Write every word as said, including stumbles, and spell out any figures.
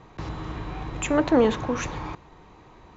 почему то мне скучно